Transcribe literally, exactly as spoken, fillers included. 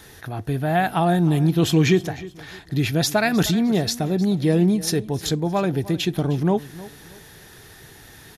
Kvapivé, ale není to složité. Když ve starém Římě stavební dělníci potřebovali vytyčit rovnou